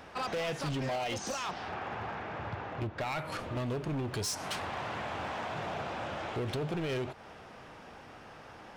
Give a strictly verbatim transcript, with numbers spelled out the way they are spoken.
Perto demais. Lukaku mandou pro Lucas. Cortou o primeiro.